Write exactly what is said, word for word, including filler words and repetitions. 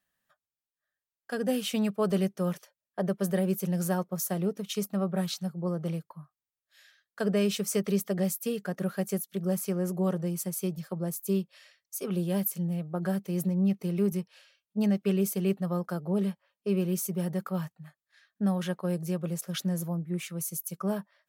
Когда еще не подали торт, а до поздравительных залпов салюта в честь новобрачных было далеко. Когда еще все триста гостей, которых отец пригласил из города и соседних областей, все влиятельные, богатые и знаменитые люди, не напились элитного алкоголя и вели себя адекватно, но уже кое-где были слышны звон бьющегося стекла,